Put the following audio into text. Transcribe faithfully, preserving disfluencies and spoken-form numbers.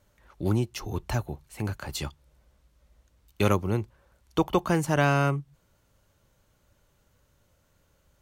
운이 좋다고 생각하죠. 여러분은 똑똑한 사람,